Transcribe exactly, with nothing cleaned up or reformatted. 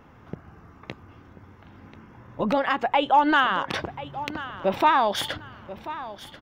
We're going after eight or nine. But fast. But fast.